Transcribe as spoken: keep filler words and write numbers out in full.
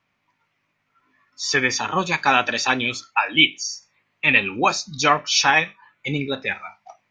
Se desarrolla cada tres años a Leeds, en el West Yorkshire, en Inglaterra.